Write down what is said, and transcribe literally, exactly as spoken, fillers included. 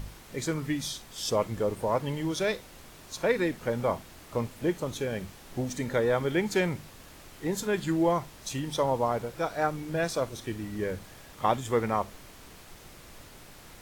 Eksempelvis sådan gør du forretning i U S A, tre D printer, konflikthåndtering, boost din karriere med LinkedIn, internetjura, teamsamarbejde. Der er masser af forskellige uh, gratis webinar.